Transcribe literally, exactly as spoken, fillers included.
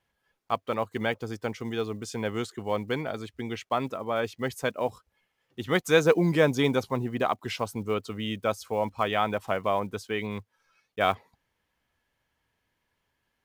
habe dann auch gemerkt, dass ich dann schon wieder so ein bisschen nervös geworden bin. Also ich bin gespannt, aber ich möchte es halt auch, ich möchte sehr, sehr ungern sehen, dass man hier wieder abgeschossen wird, so wie das vor ein paar Jahren der Fall war. Und deswegen, ja,